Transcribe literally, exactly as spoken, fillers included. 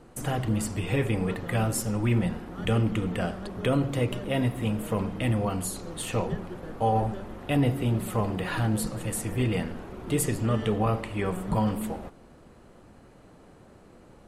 Start misbehaving with girls and women. Don't do that. Don't take anything from anyone's shop or anything from the hands of a civilian. This is not the work you have gone for.